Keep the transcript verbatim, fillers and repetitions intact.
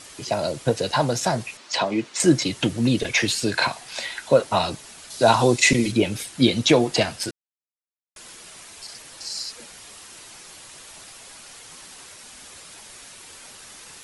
像或者他们擅长于自己独立的去思考，或啊、呃，然后去研研究这样子。